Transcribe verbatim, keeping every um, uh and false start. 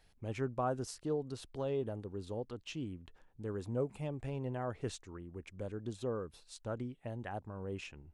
Measured by the skill displayed and the result achieved, there is no campaign in our history which better deserves study and admiration.